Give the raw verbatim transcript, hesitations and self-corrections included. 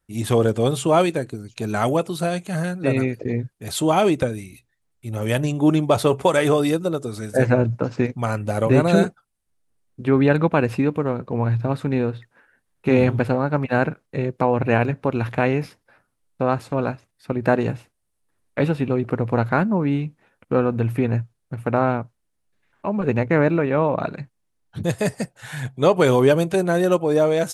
Y sobre todo en su hábitat, que, que el agua, tú sabes que ajá, la Sí, nat- sí, es su hábitat y, y no había ningún invasor por ahí jodiéndolo, entonces se exacto, sí. mandaron De a hecho, nadar. yo vi algo parecido, pero como en Estados Unidos, que Ujú. empezaron a caminar eh, pavos reales por las calles, todas solas, solitarias. Eso sí lo vi, pero por acá no vi lo de los delfines. Me fuera, hombre, tenía que verlo yo, vale. No, pues obviamente nadie lo podía ver